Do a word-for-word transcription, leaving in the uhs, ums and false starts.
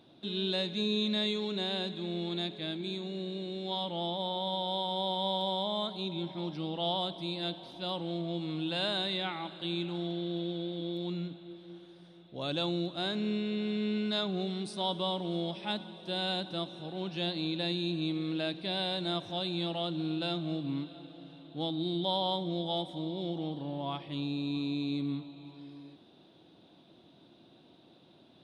الذين ينادونك من وراء الحجرات أكثرهم لا يعقلون ولو أنهم صبروا حتى تخرج إليهم لكان خيرا لهم والله غفور رحيم.